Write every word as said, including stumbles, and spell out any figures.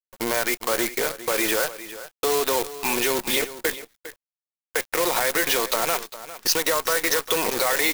मेरी query query जो है, तो दो जो ये पेट्रोल हाइब्रिड जो होता है ना, इसमें क्या होता है कि जब तुम गाड़ी